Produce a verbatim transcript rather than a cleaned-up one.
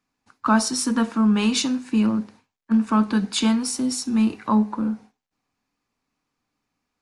causes a deformation field and photogenesis may occur.